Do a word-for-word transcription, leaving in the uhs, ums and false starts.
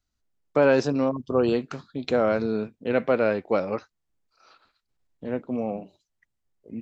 para ese nuevo proyecto y cabal era para Ecuador. Era como